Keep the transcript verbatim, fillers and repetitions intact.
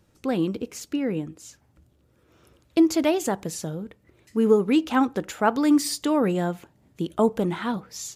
explained experience. In today's episode, we will recount the troubling story of the open house.